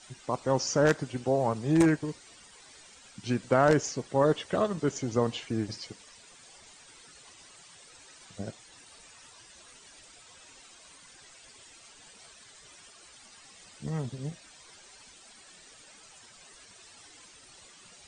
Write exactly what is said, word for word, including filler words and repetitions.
o papel certo de bom amigo, de dar esse suporte, que é uma decisão difícil. Né? Uhum.